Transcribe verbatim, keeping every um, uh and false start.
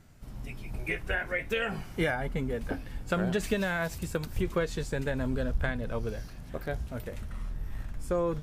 Think you can get that right there? Yeah, I can get that. So okay. I'm just gonna ask you some few questions and then I'm gonna pan it over there. Okay. Okay. So